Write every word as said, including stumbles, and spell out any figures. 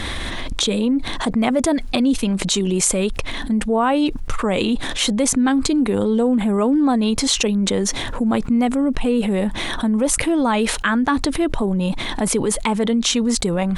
Jane had never done anything for Julie's sake, and why, pray, should this mountain girl loan her own money to strangers who might never repay her and risk her life and that of her pony, as it was evident she was doing?